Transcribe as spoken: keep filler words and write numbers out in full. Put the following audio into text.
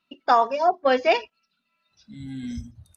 TikTok cái opposite. Hmm.